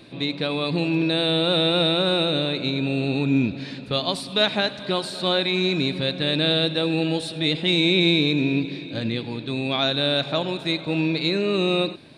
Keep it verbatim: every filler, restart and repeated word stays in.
بك وهم نائمون فأصبحت كالصريم فتنادوا مصبحين أن اغدوا على حرثكم إن